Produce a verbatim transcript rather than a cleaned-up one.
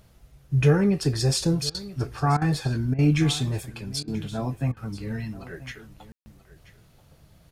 During its existence, the prize had a major significance in developing Hungarian literature.